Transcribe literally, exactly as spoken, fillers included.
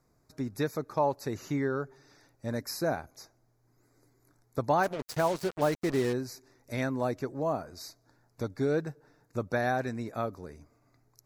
be difficult to hear and accept. The Bible tells it like it is and like it was, the good, the bad, and the ugly.